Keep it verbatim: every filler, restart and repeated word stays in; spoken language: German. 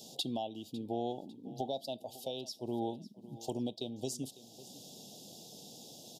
optimal liefen? Wo, wo gab es einfach Fails, wo du, wo du mit dem Wissen